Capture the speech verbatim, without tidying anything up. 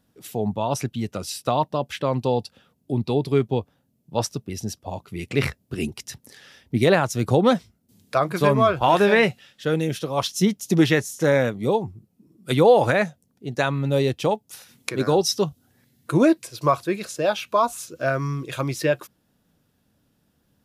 vom Baselbiet als Start-up-Standort und darüber, was der Businesspark wirklich bringt. Michele, herzlich willkommen. Danke vielmals. H D W. Schön, nimmst du rasch Zeit. Du bist jetzt äh, ja, ein Jahr he, in diesem neuen Job. Genau. Wie geht's dir? Gut, es macht wirklich sehr Spass. Ähm, ich habe mich sehr gefreut,